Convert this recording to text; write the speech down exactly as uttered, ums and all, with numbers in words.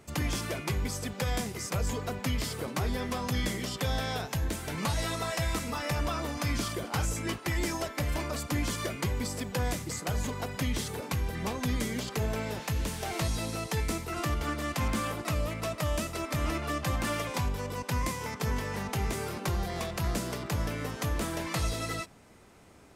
Тышка, мы без тебя и сразу отдышка, моя малышка. Моя, моя, моя малышка, ослепила, как фото вспышка. Мы без тебя и сразу отдышка, малышка.